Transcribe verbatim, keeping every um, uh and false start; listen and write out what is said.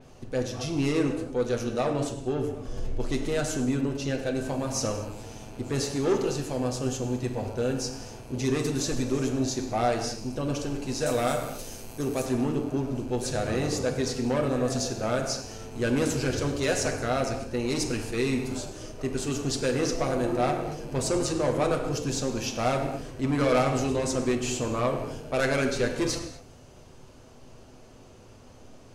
E pede dinheiro que pode ajudar o nosso povo, porque quem assumiu não tinha aquela informação. E penso que outras informações são muito importantes, o direito dos servidores municipais. Então nós temos que zelar pelo patrimônio público do povo cearense, daqueles que moram nas nossas cidades. E a minha sugestão é que essa casa, que tem ex-prefeitos, tem pessoas com experiência parlamentar, possamos inovar na Constituição do Estado e melhorarmos o nosso ambiente institucional para garantir aqueles